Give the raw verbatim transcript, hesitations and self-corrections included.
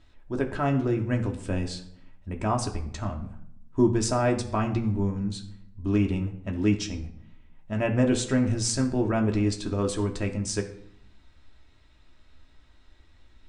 with a kindly wrinkled face and a gossiping tongue, who, besides binding wounds, bleeding, and leeching, and administering his simple remedies to those who were taken sick,